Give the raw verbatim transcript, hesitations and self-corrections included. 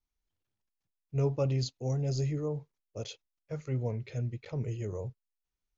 Nobody is born as a hero, but everyone can become a hero.